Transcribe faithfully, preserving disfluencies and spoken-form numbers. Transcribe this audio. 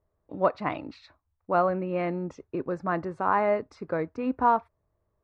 what changed? Well, in the end, it was my desire to go deeper,